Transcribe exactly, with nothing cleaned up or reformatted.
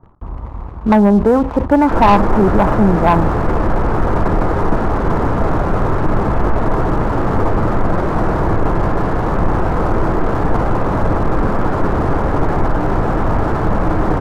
Mae yn byw tipyn o ffordd heibio Llundain.